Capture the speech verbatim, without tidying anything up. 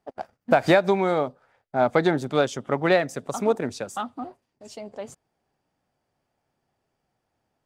Так, я думаю, пойдемте туда еще прогуляемся, посмотрим ага. сейчас. Ага. Очень красиво.